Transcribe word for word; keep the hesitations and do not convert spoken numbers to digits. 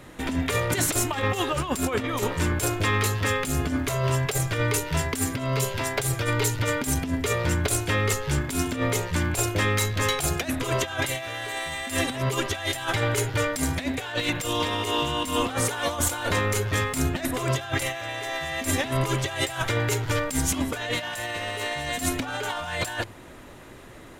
This is my boogaloo for you. Escucha bien, escucha ya, en Cali tú vas a gozar. Escucha bien, escucha ya, su feria es para bailar.